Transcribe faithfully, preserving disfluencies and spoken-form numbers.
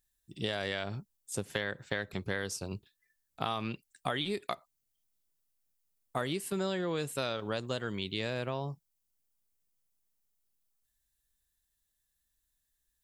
Yeah, yeah. It's a fair fair comparison. Um, are you are are you familiar with uh, Red Letter Media at all?